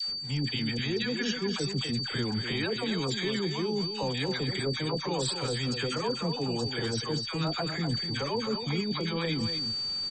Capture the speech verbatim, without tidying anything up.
Дмитрий Медведев решил посетить Крым. При этом его целью был вполне конкретный вопрос развития дорог на полуострове. Собственно, о крымских дорогах мы и поговорим.